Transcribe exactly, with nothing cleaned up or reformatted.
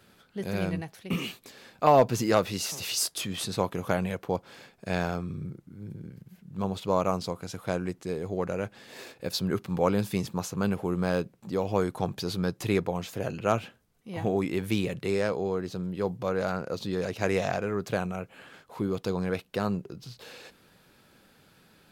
Lite mindre um, Netflix. Ja, precis. Ja, precis. Det finns tusen saker att skära ner på. Um, man måste bara rannsaka sig själv lite hårdare. Eftersom det uppenbarligen finns massa människor med... Jag har ju kompisar som är trebarnsföräldrar. Yeah. Och är vd och liksom jobbar, alltså gör karriärer och tränar sju, åtta gånger i veckan.